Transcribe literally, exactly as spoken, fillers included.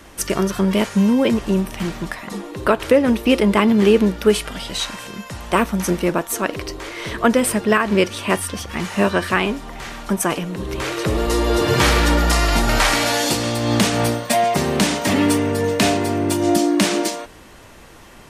dass wir unseren Wert nur in ihm finden können. Gott will und wird in deinem Leben Durchbrüche schaffen. Davon sind wir überzeugt. Und deshalb laden wir dich herzlich ein. Höre rein und sei ermutigt.